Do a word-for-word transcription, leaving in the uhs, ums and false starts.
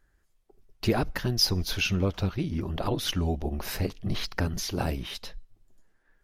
Die Abgrenzung zwischen Lotterie und Auslobung fällt nicht ganz leicht.